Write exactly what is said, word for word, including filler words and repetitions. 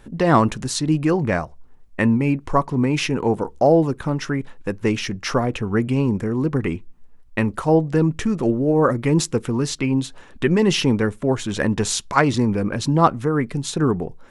down to the city Gilgal, and made proclamation over all the country that they should try to regain their liberty, and called them to the war against the Philistines, diminishing their forces and despising them as not very considerable,